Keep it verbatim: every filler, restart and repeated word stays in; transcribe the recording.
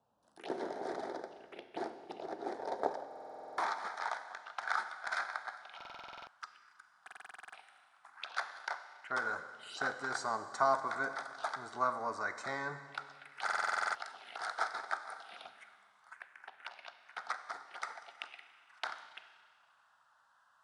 Try to set this on top of it as level as I can.